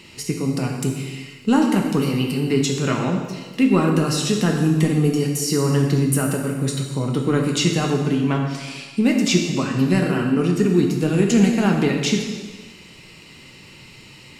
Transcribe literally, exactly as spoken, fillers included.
questi contratti. L'altra polemica invece però riguarda la società di intermediazione utilizzata per questo accordo, quella che citavo prima. I medici cubani verranno retribuiti dalla Regione Calabria